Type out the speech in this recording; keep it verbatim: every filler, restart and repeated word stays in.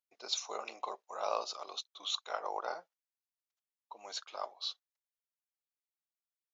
Entonces fueron incorporados a los Tuscarora como esclavos.